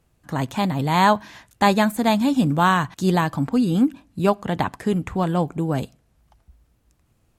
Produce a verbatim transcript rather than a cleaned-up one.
ไกลแค่ไหนแล้วแต่ยังแสดงให้เห็นว่ากีฬาของผู้หญิงยกระดับขึ้นทั่วโลกด้วย